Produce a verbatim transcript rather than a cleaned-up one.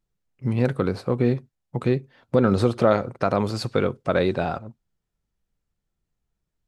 Miércoles, ok, ok. Bueno, nosotros tra- tardamos eso, pero para ir a